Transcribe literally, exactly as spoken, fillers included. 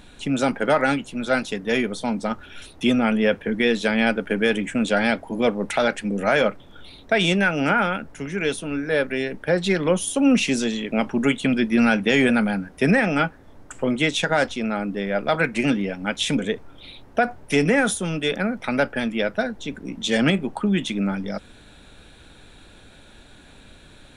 김산 페바랑 김산 제대 요성장 디나리아 페게 장야의 페베 리슌 장야 국어로 차가 timbur아요 다 이나가 주주레슨 레브리 페지로 숨시즈가 부르kim도 디날 대요나만 되네가 본게 차가 지나는데 라브르 딩리야가 침브레 다 되네 숨데 안 단답편디야다 지 제메고 크위지기나리아